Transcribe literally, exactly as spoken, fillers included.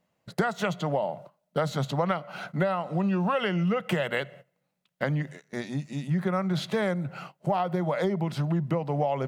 That's just a wall. That's just a wall. Now, now when you really look at it, and you, you can understand why they were able to rebuild the wall